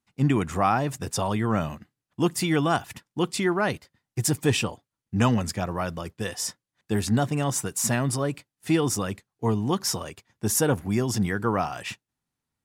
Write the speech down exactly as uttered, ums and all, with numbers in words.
into a drive that's all your own. Look to your left. Look to your right. It's official. No one's got a ride like this. There's nothing else that sounds like, feels like, or looks like the set of wheels in your garage.